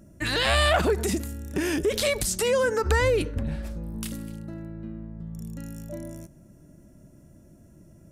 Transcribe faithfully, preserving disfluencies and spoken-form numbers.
He keeps stealing the bait!